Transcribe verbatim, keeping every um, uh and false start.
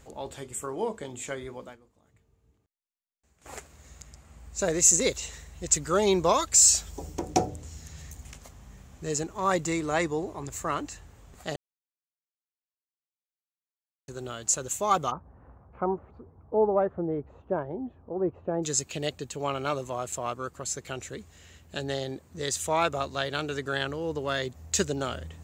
I'll take you for a walk and show you what they look like. So this is it. It's a green box. There's an I D label on the front and to the node. So the fibre comes all the way from the exchange. All the exchanges are connected to one another via fibre across the country. And then there's fibre laid under the ground all the way to the node.